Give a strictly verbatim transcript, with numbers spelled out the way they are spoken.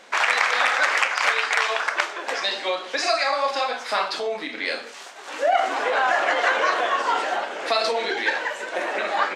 Ist nicht gut. Wisst ihr, was ich auch gemacht habe? Phantom vibrieren. Phantom vibrieren.